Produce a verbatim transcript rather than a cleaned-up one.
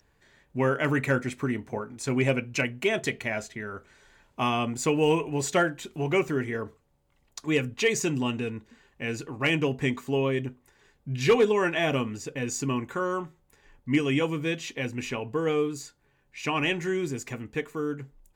where every character is pretty important. So we have a gigantic cast here. Um, so we'll we'll start. We'll go through it here. We have Jason London as Randall Pink Floyd, Joey Lauren Adams as Simone Kerr, Mila Jovovich as Michelle Burrows, Sean Andrews as Kevin Pickford,